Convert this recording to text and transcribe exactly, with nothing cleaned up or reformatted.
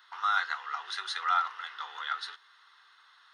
咁啊就扭少少啦，咁令到佢有少